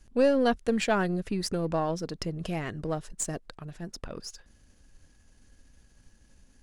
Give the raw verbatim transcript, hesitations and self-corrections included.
Will left them shying a few snowballs at a tin can Bluff had set on a fence post.